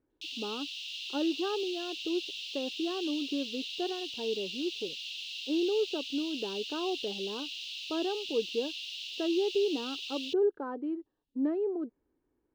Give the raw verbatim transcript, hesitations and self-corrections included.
માં અલજામિયા તુસ સૈફિયાનું જે વિસ્તરણ થઈ રહ્યું છે એનું સપનું દાયકાઓ પહેલાં પરમ પૂજ્ય સૈયદિના અબ્દુલ કાદિર નઈમુદ્દીન